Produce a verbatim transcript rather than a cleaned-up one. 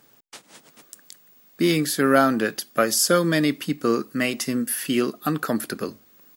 Being surrounded by so many people made him feel uncomfortable.